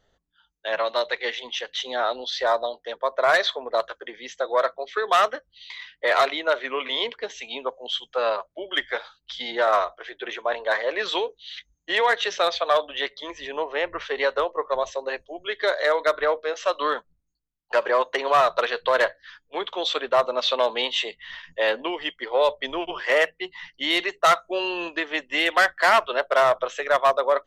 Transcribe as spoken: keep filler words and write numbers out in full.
Era uma data que a gente já tinha anunciado há um tempo atrás, como data prevista, agora confirmada, é, ali na Vila Olímpica, seguindo a consulta pública que a Prefeitura de Maringá realizou. E o artista nacional do dia quinze de novembro, feriadão, proclamação da República, é o Gabriel Pensador. Gabriel tem uma trajetória muito consolidada nacionalmente é, no hip hop, no rap, e ele está com um D V D marcado, né, para ser gravado agora